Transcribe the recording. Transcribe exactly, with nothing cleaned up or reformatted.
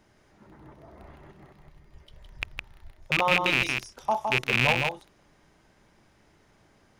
Among these, cough with the most